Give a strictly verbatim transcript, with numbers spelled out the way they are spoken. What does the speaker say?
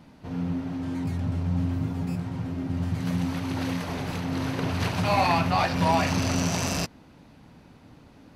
Oh, nice line.